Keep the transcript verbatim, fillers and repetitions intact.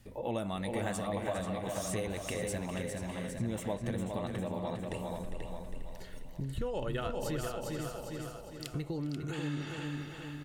olemaan niin kyllähän se on selkeä semmoinen myös Valtterin mukana tuleva valtti. Joo, ja siis, siis, siis niin kuin